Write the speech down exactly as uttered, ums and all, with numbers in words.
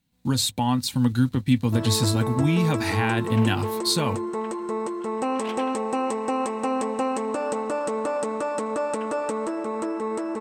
response from a group of people that just says like, we have had enough. So